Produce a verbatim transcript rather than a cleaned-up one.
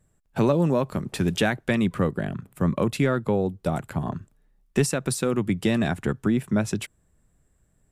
Hello and welcome to the Jack Benny program from O T R gold dot com. This episode will begin after a brief message.